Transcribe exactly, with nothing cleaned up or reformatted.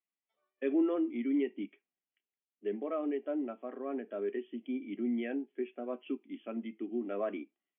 Egunon Iruñetik. Denbora honetan Nafarroan eta bereziki Iruñean festa batzuk izan ditugu nabari.